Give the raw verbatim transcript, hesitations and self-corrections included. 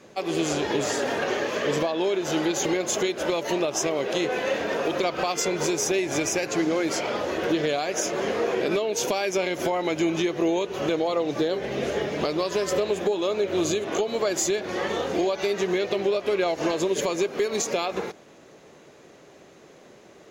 Os, os, os valores de investimentos feitos pela Fundação aqui ultrapassam dezesseis, dezessete milhões de reais. Não se faz a reforma de um dia para o outro, demora algum tempo, mas nós já estamos bolando, inclusive, como vai ser o atendimento ambulatorial, que nós vamos fazer pelo Estado.